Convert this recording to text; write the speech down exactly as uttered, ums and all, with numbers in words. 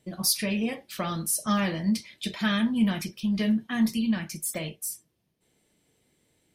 in Australia, France, Ireland, Japan, United Kingdom, and the United States.